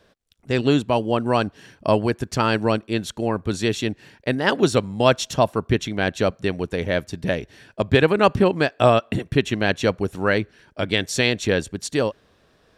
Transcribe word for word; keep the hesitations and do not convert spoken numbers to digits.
They lose by one run uh, with the tying run in scoring position, and that was a much tougher pitching matchup than what they have today. A bit of an uphill ma- uh, pitching matchup with Ray against Sanchez, but still